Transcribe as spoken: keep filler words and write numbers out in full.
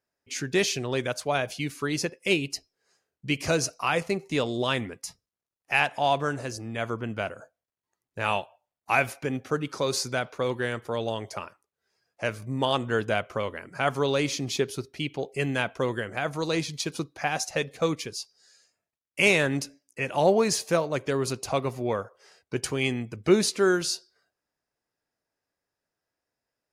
traditionally, that's why I have Hugh Freeze at eight, because I think the alignment at Auburn has never been better. Now, I've been pretty close to that program for a long time, have monitored that program, have relationships with people in that program, have relationships with past head coaches. And it always felt like there was a tug of war between the boosters,